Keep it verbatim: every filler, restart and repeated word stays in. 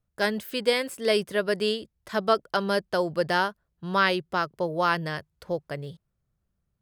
Confidence ꯂꯩꯇ꯭ꯔꯕꯗꯤ ꯊꯕꯛ ꯑꯃ ꯇꯧꯕꯗ ꯃꯥꯏ ꯄꯥꯛꯄ ꯋꯥꯅ ꯊꯣꯛꯀꯅꯤ꯫